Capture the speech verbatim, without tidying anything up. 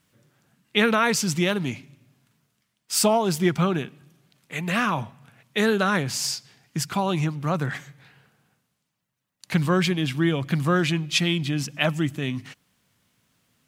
Ananias is the enemy. Saul is the opponent. And now Ananias is calling him brother. Conversion is real. Conversion changes everything.